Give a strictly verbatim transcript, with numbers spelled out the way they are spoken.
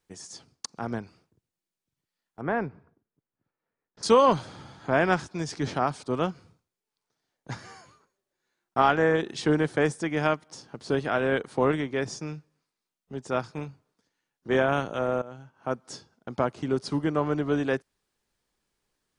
ist. Amen. Amen. So, Weihnachten ist geschafft, oder? Alle schöne Feste gehabt. Habt ihr euch alle voll gegessen mit Sachen? Wer äh, hat ein paar Kilo zugenommen über die letzten